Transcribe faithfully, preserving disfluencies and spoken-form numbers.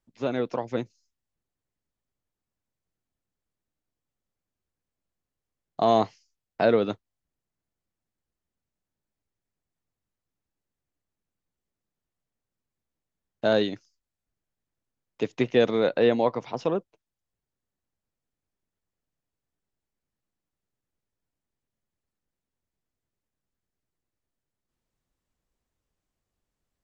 ثانية بتروح فين؟ اه، حلو ده. ايوه. تفتكر اي مواقف حصلت؟